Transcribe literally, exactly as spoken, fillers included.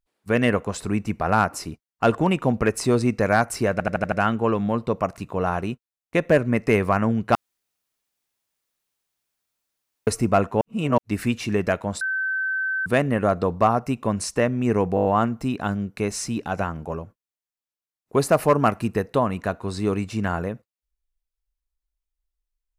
Vennero costruiti palazzi, alcuni con preziosi terrazzi ad angolo molto particolari che permettevano un campo. Questi balconi, difficili da costruire, vennero addobbati con stemmi roboanti anch'essi ad angolo. Questa forma architettonica così originale